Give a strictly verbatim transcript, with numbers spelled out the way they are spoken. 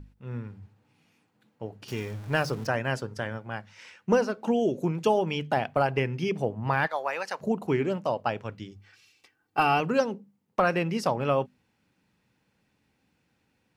อืมโอเคน่าสนใจน่าสนใจมากๆเมื่อสักครู่คุณโจ้มีแตะประเด็นที่ผมมาร์กเอาไว้ว่าจะพูดคุยเรื่องต่อไปพอดีอ่าเรื่องประเด็นที่สองเนี่ยเรา